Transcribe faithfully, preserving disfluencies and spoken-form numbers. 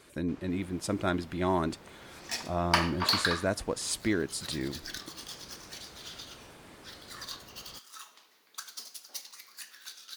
and, and even sometimes beyond. Um, and she says that's what spirits do.